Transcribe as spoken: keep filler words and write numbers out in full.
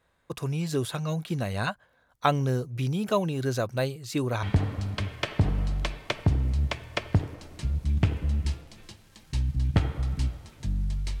गथ'नि जौसाङाव गिनाया आंनो बिनि गावनि रोजाबनाय जिउ राहा